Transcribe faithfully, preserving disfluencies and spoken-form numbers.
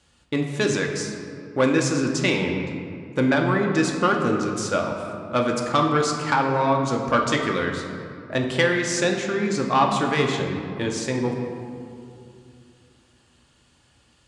In physics, when this is attained, the memory disburthens itself of its cumbrous catalogs of particulars and carries centuries of observation in a single